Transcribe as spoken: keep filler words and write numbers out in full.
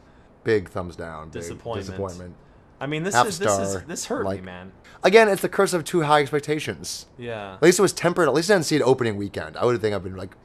Big thumbs down. Big disappointment. Disappointment. I mean, this Half is this is this hurt like, me, man. Again, it's the curse of too high expectations. Yeah. At least it was tempered. At least I didn't see it opening weekend. I would think I've been like